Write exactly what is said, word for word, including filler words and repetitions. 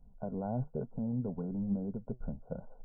At last there came the waiting maid of the princess.